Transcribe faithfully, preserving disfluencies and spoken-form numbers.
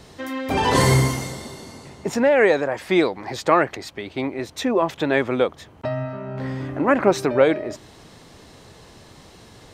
It's an area that I feel, historically speaking, is too often overlooked. And right across the road is